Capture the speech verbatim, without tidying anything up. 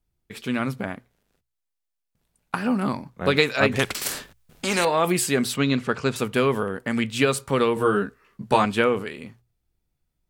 string on his back. I don't know. I'm, like I, I you know, obviously I'm swinging for Cliffs of Dover, and we just put over Bon Jovi.